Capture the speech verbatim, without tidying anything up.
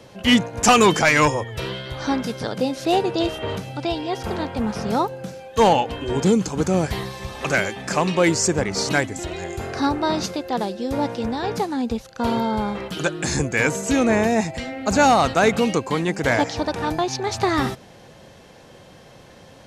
行ったのかよ。本日おでんセールです。おでん安くなってますよ。あ、おでん食べたい。で、完売してたりしないですよね。完売してたら言うわけないじゃないですか。で、ですよね。あ、じゃあ大根とこんにゃくで。先ほど完売しました。